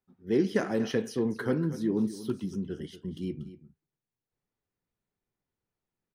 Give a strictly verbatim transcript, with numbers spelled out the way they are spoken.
Welche Einschätzung können Sie uns zu diesen Berichten geben?